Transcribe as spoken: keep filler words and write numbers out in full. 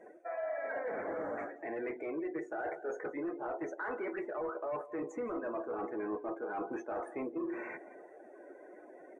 Eine Legende besagt, dass Kabinenpartys angeblich auch auf den Zimmern der Maturantinnen und Maturanten stattfinden.